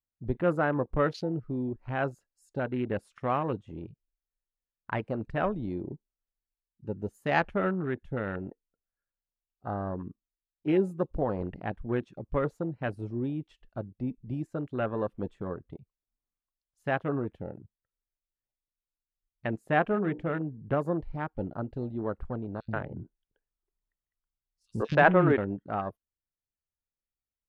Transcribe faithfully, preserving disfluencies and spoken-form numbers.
because I'm a person who has studied astrology, I can tell you that the Saturn return um, is the point at which a person has reached a de decent level of maturity. Saturn return. And Saturn return doesn't happen until you are twenty-nine. So Saturn return, uh,